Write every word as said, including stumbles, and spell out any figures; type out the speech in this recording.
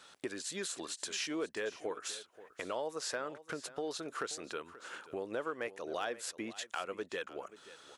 It is useless to shoe a dead horse, and all the sound principles in Christendom will never make a live speech out of a dead one.